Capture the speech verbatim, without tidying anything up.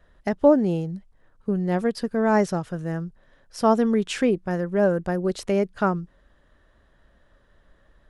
Eponine, who never took her eyes off of them, saw them retreat by the road by which they had come.